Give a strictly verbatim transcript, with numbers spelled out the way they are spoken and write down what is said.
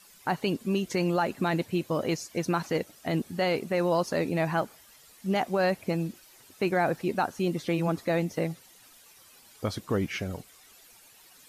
I think meeting like-minded people is, is massive, and they, they will also, you know, help network and figure out if you, that's the industry you want to go into. That's a great shout.